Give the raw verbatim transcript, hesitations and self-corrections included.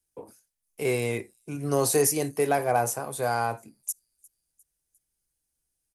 eh, no se siente la grasa, o sea,